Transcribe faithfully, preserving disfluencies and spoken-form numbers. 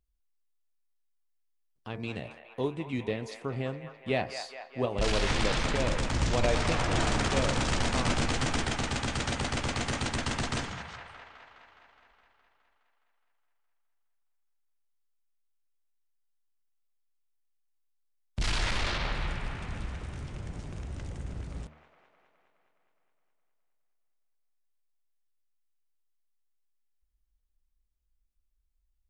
I mean it. Oh, did you dance for him? Yes. Well, what is let's go. What I think let's go.